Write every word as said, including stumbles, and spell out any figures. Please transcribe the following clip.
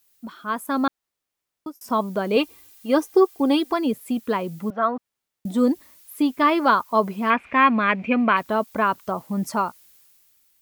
भाषामा शब्दले यस्तो कुनै पनि सिपलाई बुझाउँछ जुन सिकाइ वा अभ्यासका माध्यमबाट प्राप्त हुन्छ।